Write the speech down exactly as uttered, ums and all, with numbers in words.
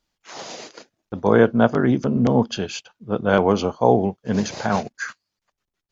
The boy had never even noticed that there was a hole in his pouch.